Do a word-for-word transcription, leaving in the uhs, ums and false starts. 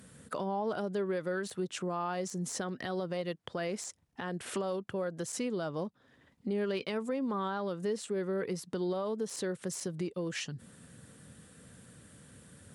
All other rivers which rise in some elevated place and flow toward the sea level, nearly every mile of this river is below the surface of the ocean.